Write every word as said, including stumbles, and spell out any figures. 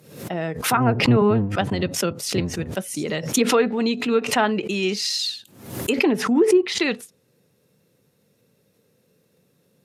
äh, gefangen genommen. Ich weiß nicht, ob so etwas Schlimmes wird passieren. Die Folge, die ich geschaut habe, ist irgendein Haus eingestürzt.